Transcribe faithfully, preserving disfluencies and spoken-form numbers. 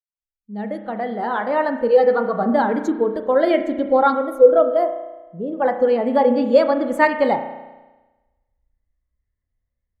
நடுக்கடல்ல அடையாளம் தெரியாதவங்க வந்து அடிச்சு போட்டு கொள்ளையடிச்சிட்டு போறாங்கன்னு சொல்றோம்ல, மீன்வளத்துறை அதிகாரிங்க ஏன் வந்து விசாரிக்கல?